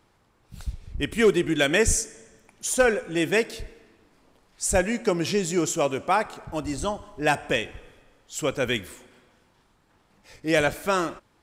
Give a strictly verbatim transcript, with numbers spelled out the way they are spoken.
Et puis au début de la messe, seul l'évêque salue comme Jésus au soir de Pâques en disant « La paix soit avec vous ». Et à la fin